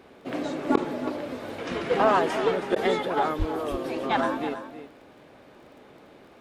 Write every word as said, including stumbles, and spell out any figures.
Ah, si non si entra la